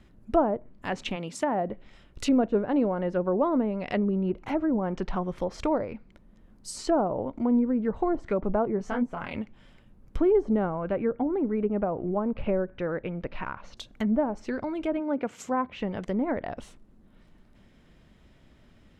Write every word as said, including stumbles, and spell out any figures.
But, as Chani said, too much of anyone is overwhelming, and we need everyone to tell the full story. So, when you read your horoscope about your sun sign, please know that you're only reading about one character in the cast, and thus you're only getting like a fraction of the narrative.